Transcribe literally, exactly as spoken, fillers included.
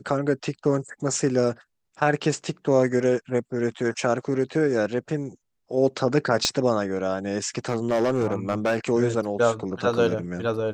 Kanka TikTok'un çıkmasıyla herkes TikTok'a göre rap üretiyor, şarkı üretiyor ya. Rap'in o tadı kaçtı bana göre. Hani eski tadını alamıyorum ben. Anladım. Belki o yüzden Evet, old biraz school'da biraz öyle. takılıyorum ya. Biraz öyle.